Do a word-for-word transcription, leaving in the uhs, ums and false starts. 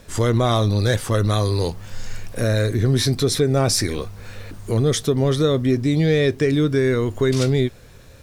formalno, neformalno. E, mislim, to sve nasilno. Ono što možda objedinjuje te ljude o kojima mi